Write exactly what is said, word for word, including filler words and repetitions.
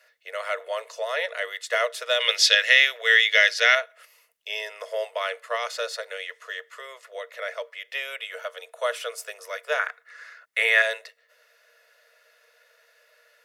You know, had one client, I reached out to them and said, hey, where are you guys at in the home buying process? I know you're pre-approved. What can I help you do? Do you have any questions? Things like that. And